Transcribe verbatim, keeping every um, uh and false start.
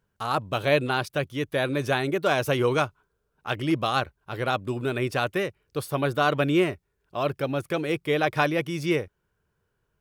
آپ بغیر ناشتہ کیے تیرنے جائیں گے تو ایسا ہی ہوگا۔ اگلی بار اگر آپ ڈوبنا نہیں چاہتے تو سمجھدار بنیے اور کم از کم ایک کیلا کھا لیا کیجیے۔